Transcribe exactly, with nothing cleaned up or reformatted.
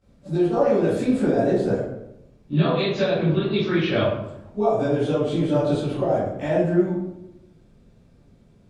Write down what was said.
There's not even a fee for that, is there? No, it's a completely free show. Well, then there's no excuse not to subscribe. Andrew